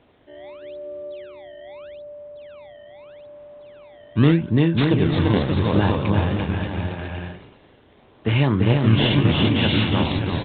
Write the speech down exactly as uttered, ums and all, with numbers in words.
Nu, nu ska du få lära dig. Det hände en tjugo snart.